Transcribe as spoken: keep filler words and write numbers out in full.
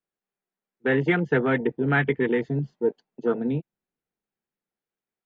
Belgium severed diplomatic relations with Germany.